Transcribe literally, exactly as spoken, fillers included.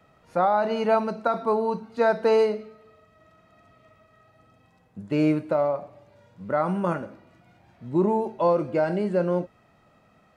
शारीरम तप उच्यते। देवता, ब्राह्मण, गुरु और ज्ञानी जनों